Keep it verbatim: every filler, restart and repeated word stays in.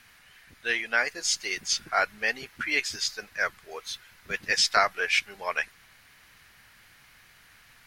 The United States had many pre-existing airports with established mnemonics.